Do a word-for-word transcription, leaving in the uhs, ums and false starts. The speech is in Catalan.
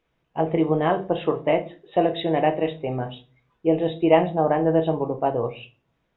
El tribunal, per sorteig, seleccionarà tres temes, i els aspirants n'hauran de desenvolupar dos.